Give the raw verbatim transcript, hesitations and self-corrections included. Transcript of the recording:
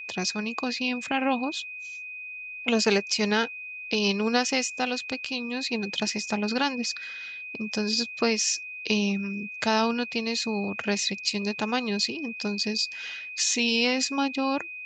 ultrasónicos y infrarrojos, los selecciona en una cesta los pequeños y en otra cesta los grandes. Entonces, pues em, cada uno tiene su restricción de tamaño, ¿sí? Entonces, si es mayor